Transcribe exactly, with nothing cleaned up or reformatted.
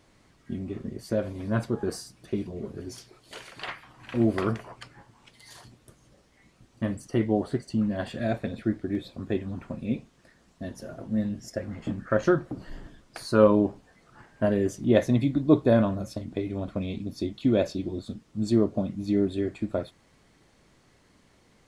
you can get negative seventy, and that's what this table is over. And it's table sixteen dash F, and it's reproduced on page one twenty-eight. And it's uh, wind, stagnation, pressure. So that is, yes, and if you could look down on that same page, one twenty-eight, you can see Q S equals zero point zero zero two five.